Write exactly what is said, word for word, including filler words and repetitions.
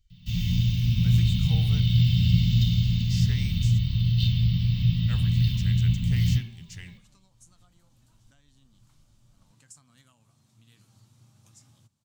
I think COVID changed everything. It changed education, it changed.